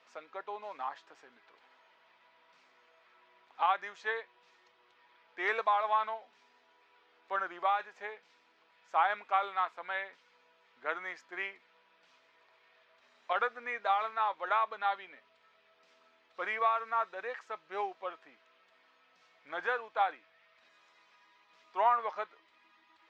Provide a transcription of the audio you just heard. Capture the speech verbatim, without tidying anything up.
સંકટોનો નાશ થશે મિત્રો. આ દિવસે તેલ બાળવાનો પણ રિવાજ છે. સાયંકાલના સમયે ઘરની સ્ત્રી અડદની દાળના વડા બનાવીને પરિવારના દરેક સભ્યો ઉપરથી નજર ઉતારી ત્રણ વખત